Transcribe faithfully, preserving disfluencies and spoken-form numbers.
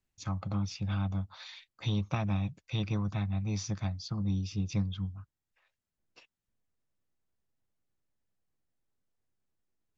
找不到其他的可以带来可以给我带来类似感受的一些建筑吧。